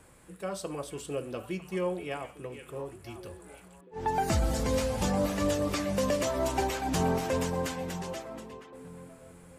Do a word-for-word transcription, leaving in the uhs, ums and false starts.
ka sa mga susunod na video i-upload ko dito.